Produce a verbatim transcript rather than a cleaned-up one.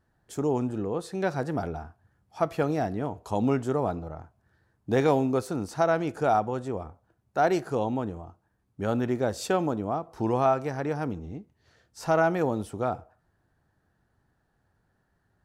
주로 온 줄로 생각하지 말라. 화평이 아니요 검을 주러 왔노라. 내가 온 것은 사람이 그 아버지와 딸이 그 어머니와 며느리가 시어머니와 불화하게 하려 함이니 사람의 원수가